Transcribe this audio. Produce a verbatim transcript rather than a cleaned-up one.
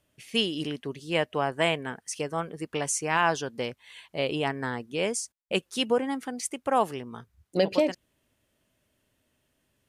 η λειτουργία του αδένα, σχεδόν διπλασιάζονται ε, οι ανάγκες, εκεί μπορεί να εμφανιστεί πρόβλημα. Με Οπότε... ποια...